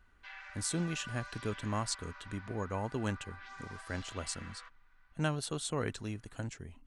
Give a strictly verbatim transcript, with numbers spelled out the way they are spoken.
And soon we should have to go to Moscow to be bored all the winter over French lessons, and I was so sorry to leave the country.